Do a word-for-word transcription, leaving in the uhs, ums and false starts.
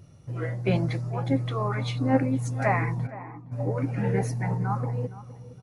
been reported to originally stand goal investment normally